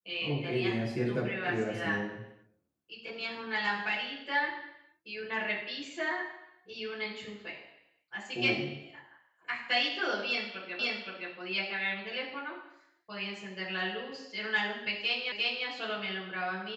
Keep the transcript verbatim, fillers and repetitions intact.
eh, Ok, tenías tenía tu cierta privacidad. privacidad. Y tenías una lamparita y una repisa y un enchufe. Así que Uy, hasta ahí todo bien, porque bien, porque podía cargar mi teléfono, podía encender la luz, era una luz pequeña, pequeña, solo me alumbraba a mí.